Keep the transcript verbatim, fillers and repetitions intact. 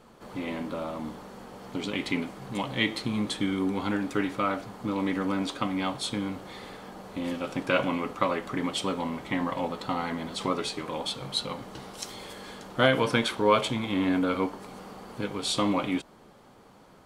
and um, there's an eighteen to one thirty-five millimeter lens coming out soon, and I think that one would probably pretty much live on the camera all the time, and it's weather sealed also. So, alright, well, thanks for watching, and I hope it was somewhat useful.